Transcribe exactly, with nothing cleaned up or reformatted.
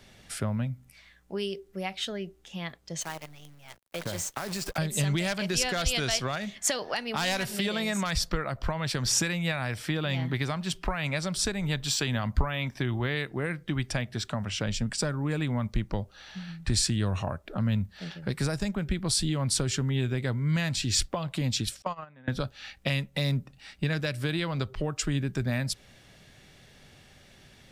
filming? We we actually can't decide a name yet. It okay. just I just I, and we haven't discussed this, advice, right? So I mean, I had a feeling meetings. in my spirit. I promise you, I'm sitting here. And I had a feeling yeah. because I'm just praying as I'm sitting here. Just so you know, I'm praying through where where do we take this conversation? Because I really want people mm-hmm. to see your heart. I mean, because I think when people see you on social media, they go, "Man, she's spunky and she's fun," and it's and and you know that video on the porch where you did the dance.